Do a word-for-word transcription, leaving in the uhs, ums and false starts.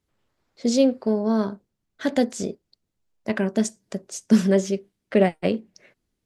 主人公は二十歳。だから私たちと同じくらい